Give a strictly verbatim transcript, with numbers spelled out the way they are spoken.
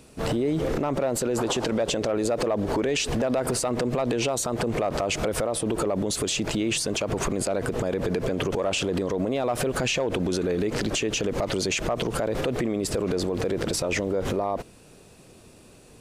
ei. N-am prea înțeles de ce trebuia centralizată la București, dar dacă s-a întâmplat deja, s-a întâmplat. Aș prefera să o ducă la bun sfârșit ei și să înceapă furnizarea cât mai repede pentru orașele din România, la fel ca și autobuzele electrice, cele patruzeci și patru, care tot prin Ministerul Dezvoltării trebuie să ajungă la